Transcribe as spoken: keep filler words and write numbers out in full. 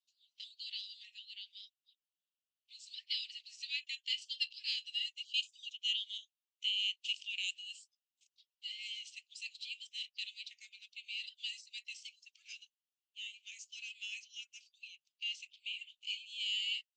É um dorama, mas é um dorama dos melhores. Inclusive vai ter até segunda temporada, né? É difícil muito dorama ter temporadas é, ser consecutivas, né? Geralmente acaba na primeira, mas esse vai ter segunda temporada. E aí vai explorar mais o lado da família. Porque esse primeiro, ele é